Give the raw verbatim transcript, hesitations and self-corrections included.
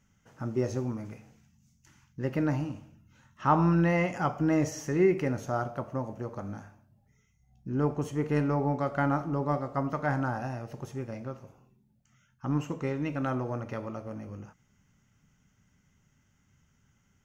हम भी ऐसे घूमेंगे। लेकिन नहीं, हमने अपने शरीर के अनुसार कपड़ों का प्रयोग करना है। लोग कुछ भी कहें, लोगों का कहना, लोगों का कम तो कहना है, वो तो कुछ भी कहेंगे, तो हम उसको केयर नहीं करना लोगों ने क्या बोला क्यों नहीं बोला।